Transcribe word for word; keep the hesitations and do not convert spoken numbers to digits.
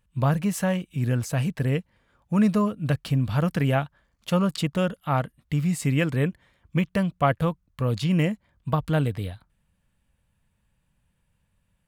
ᱵᱟᱨᱜᱮᱥᱟᱭ ᱤᱨᱟᱹᱞ ᱥᱟᱹᱦᱤᱛ ᱨᱮ, ᱩᱱᱤ ᱫᱚ ᱫᱚᱠᱠᱷᱤᱱ ᱵᱷᱟᱨᱚᱛ ᱨᱮᱭᱟᱜ ᱪᱚᱞᱚᱛᱪᱤᱛᱟᱹᱨ ᱟᱨ ᱴᱤᱵᱷᱤ ᱥᱤᱨᱤᱭᱟᱞ ᱨᱮᱱ ᱢᱤᱫᱴᱟᱝ ᱯᱟᱴᱷᱚᱠ ᱯᱨᱚᱡᱤᱱ ᱮ ᱵᱟᱯᱞᱟ ᱞᱮᱫᱮᱭᱟ ᱾